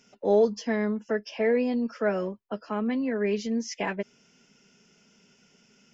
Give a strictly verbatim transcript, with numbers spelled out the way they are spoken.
Old term for carrion crow, a common Eurasian scavenger.